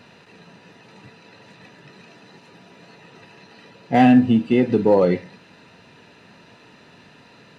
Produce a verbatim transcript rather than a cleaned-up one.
And he gave the boy